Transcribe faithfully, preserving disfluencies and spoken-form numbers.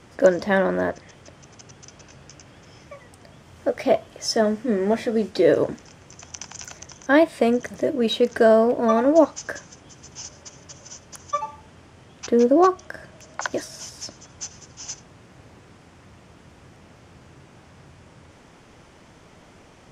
Going to town on that. Okay, so, hmm, what should we do? I think that we should go on a walk. Do the walk. Yes.